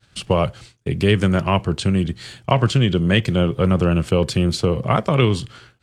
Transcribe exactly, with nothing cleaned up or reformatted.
spot. It gave them that opportunity opportunity to make an, another N F L team. So I thought it was